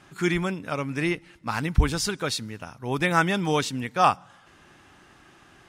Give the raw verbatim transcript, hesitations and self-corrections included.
그림은 여러분들이 많이 보셨을 것입니다. 로댕하면 무엇입니까?